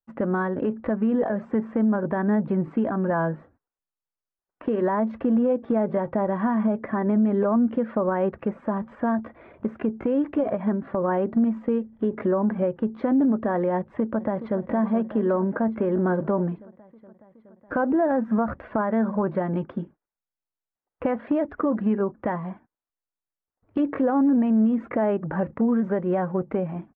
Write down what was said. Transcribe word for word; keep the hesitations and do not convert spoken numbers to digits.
इस्तेमाल एक तवील अरसे से मर्दाना जिनसी अमराज के इलाज के लिए किया जाता रहा है। खाने में लौंग के फ़वाइद के साथ साथ इसके तेल के अहम फ़वाइद में से एक लौंग है कि चंद मुतालियात से पता चलता है कि लौंग का तेल मर्दों में क़ब्ल अज़ वक्त फारिग हो जाने की कैफियत को भी रोकता है। एक लौंग में नीस का एक भरपूर ज़रिया होते हैं।